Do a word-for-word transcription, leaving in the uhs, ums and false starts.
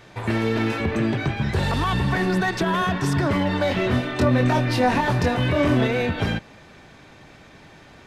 My friends, they tried to school me, told me that you had to fool me.